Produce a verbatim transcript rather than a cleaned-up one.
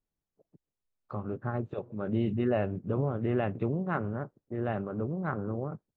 Còn được hai chục mà đi đi làm, đúng rồi, đi làm trúng ngành á, đi làm mà đúng ngành luôn á.